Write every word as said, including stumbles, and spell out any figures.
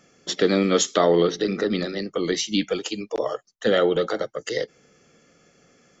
Tenen unes taules d'encaminament per decidir per quin port treure cada paquet.